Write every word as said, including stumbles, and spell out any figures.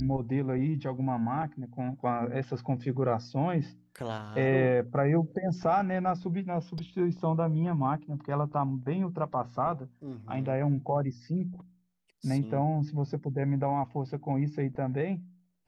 modelo aí de alguma máquina com, com a- essas configurações, Claro. para eu pensar, né, na, sub- na substituição da minha máquina, porque ela está bem ultrapassada, ainda Uhum. é um Core cinco, né? Sim. Então, se você puder me dar uma força com isso aí também.